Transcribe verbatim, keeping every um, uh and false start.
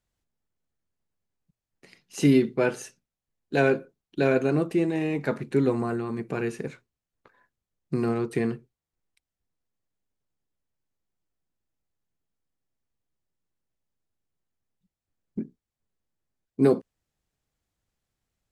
Sí, parce. La, ver- la verdad no tiene capítulo malo, a mi parecer. No lo tiene. No,